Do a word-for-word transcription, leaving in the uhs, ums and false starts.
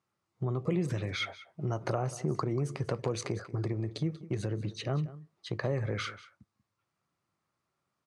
Монополіст Гриша. На трасі українських та польських мандрівників і заробітчан чекає Гриша.